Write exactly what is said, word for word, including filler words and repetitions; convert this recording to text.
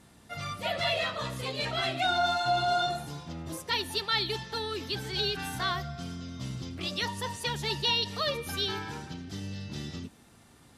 Зимы я вовсе не боюсь. Пускай зима лютует, злится, придется все же ей уйти.